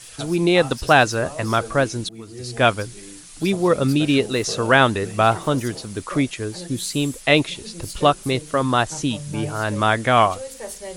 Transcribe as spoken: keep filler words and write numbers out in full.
As we neared the plaza and my presence was discovered, we were immediately surrounded by hundreds of the creatures who seemed anxious to pluck me from my seat behind my guard.